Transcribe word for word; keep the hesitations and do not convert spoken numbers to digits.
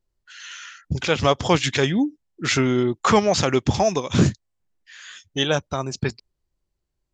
Donc là, je m'approche du caillou, je commence à le prendre, et là, t'as un espèce